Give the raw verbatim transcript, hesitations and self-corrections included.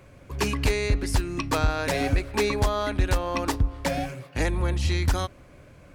He keep it super, they make me want it on. And when she come